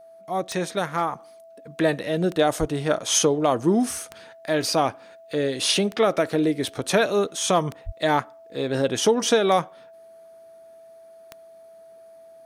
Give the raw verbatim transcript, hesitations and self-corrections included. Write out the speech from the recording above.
Og Tesla har blandt andet derfor det her solar roof, altså øh, shingler, der kan lægges på taget, som er øh, hvad hedder det, solceller,